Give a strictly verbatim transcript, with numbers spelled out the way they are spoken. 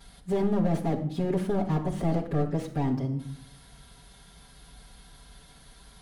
Then there was that beautiful, apathetic Dorcas Brandon.